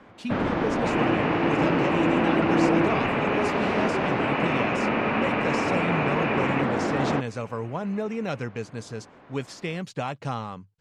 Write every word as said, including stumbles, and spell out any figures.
Keep your business running with up to eighty-nine percent off U S P S and U P S. Make the same no-brainer decision as over one million other businesses with Stamps dot com.